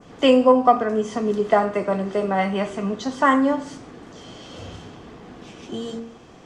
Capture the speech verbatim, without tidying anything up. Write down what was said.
Tengo un compromiso militante con el tema desde hace muchos años y